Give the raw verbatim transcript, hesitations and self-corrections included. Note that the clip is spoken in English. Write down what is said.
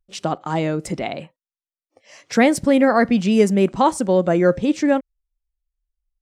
dot i o today. Transplanar R P G is made possible by your Patreon